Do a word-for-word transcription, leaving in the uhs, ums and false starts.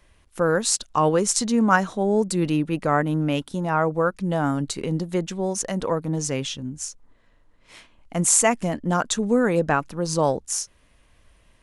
First, always to do my whole duty regarding making our work known to individuals and organizations. And second, not to worry about the results.